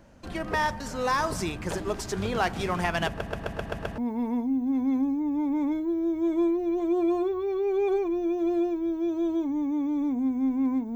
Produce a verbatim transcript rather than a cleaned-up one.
Your math is lousy, because it looks to me like you don't have enough...